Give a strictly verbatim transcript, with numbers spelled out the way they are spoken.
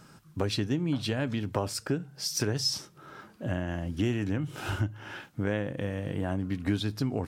baş edemeyeceği bir baskı, stres, e, gerilim ve e, yani bir gözetim ortamı